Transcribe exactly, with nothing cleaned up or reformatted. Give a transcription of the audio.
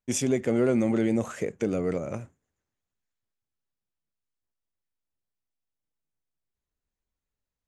Y sí le cambiaron el nombre bien ojete, la verdad.